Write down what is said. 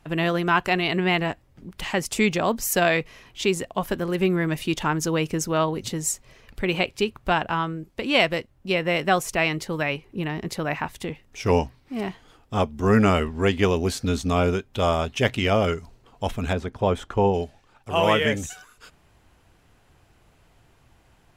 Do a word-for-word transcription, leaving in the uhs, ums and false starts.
an early mark, and, and Amanda has two jobs, so she's off at the living room a few times a week as well, which is pretty hectic. But um, but yeah, but yeah, they'll stay until they, you know, until they have to. Sure. Yeah. Uh, Bruno, regular listeners know that uh, Jackie O often has a close call arriving. Oh, yes.